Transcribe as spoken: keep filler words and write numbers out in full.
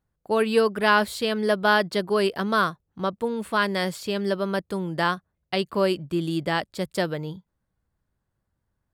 ꯀꯣꯔꯤꯌꯣꯒ꯭ꯔꯥꯐ ꯁꯦꯝꯂꯕ ꯖꯒꯣꯏ ꯑꯃ ꯃꯄꯨꯡ ꯐꯥꯅ ꯁꯦꯝꯂꯕ ꯃꯇꯨꯡꯗ ꯑꯩꯈꯣꯏ ꯗꯤꯜꯂꯤꯗ ꯆꯠꯆꯕꯅꯤ꯫